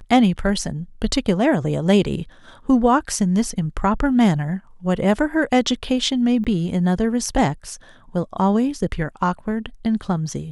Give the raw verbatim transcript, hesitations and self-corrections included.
Any person, particularly a lady, who walks in this improper manner, whatever her education may be in other respects, will always appear awkward and clumsy.